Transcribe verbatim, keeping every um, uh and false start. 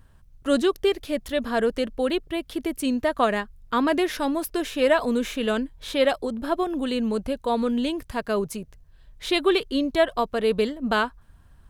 প্রযুক্তির ক্ষেত্রে ভারতের পরিপ্রেক্ষিতে চিন্তা করা, আমাদের সমস্ত সেরা অনুশীলন, সেরা উদ্ভাবনগুলির মধ্যে কমন লিঙ্ক থাকা উচিত, সেগুলি ইন্টারঅপারেবল বা